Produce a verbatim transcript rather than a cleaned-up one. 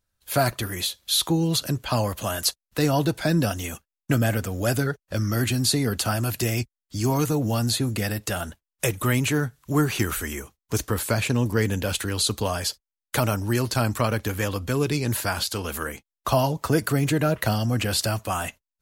Factories, schools, and power plants, they all depend on you. No matter the weather, emergency, or time of day, you're the ones who get it done. At Grainger, we're here for you with professional-grade industrial supplies. Count on real-time product availability and fast delivery. Call, click Grainger dot com, or just stop by.